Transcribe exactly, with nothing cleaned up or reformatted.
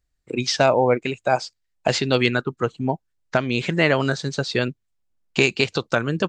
risa o ver que le estás haciendo bien a tu prójimo, también genera una sensación que, que es totalmente